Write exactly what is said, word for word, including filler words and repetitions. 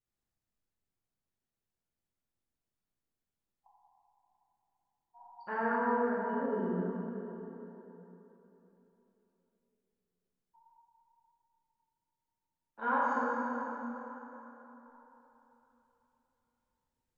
Ah, entendi. Ah, sim.